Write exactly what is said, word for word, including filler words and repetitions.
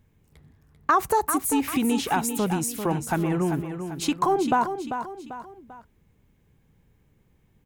After Titi finish her studies from Cameroon, she come back